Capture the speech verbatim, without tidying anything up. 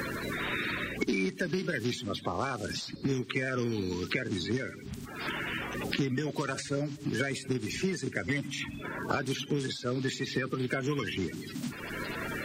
E também, brevíssimas palavras, eu quero, eu quero dizer que meu coração já esteve fisicamente à disposição desse centro de cardiologia.